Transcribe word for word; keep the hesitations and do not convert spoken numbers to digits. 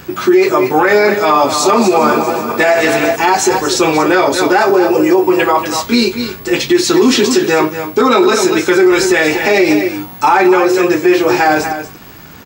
create a brand of someone that is an asset for someone else. So that way, when you open your mouth to speak, to introduce solutions to them, they're going to listen because they're going to say, hey, I know this individual has